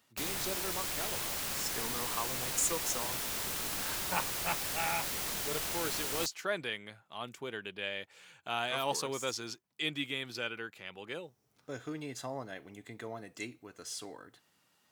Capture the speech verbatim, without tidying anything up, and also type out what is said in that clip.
Games editor Mark Calloway. Still no Hollow Knight Silk Song. But of course, it was trending on Twitter today. Uh, and also with us is indie games editor Campbell Gill. But who needs Hollow Knight when you can go on a date with a sword?